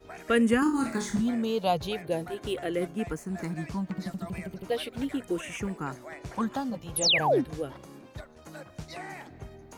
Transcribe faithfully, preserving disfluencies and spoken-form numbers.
पंजाब और कश्मीर में राजीव गांधी की अलहदगी पसंद तहरीकों की शिकनी की कोशिशों का उल्टा नतीजा बरामद हुआ।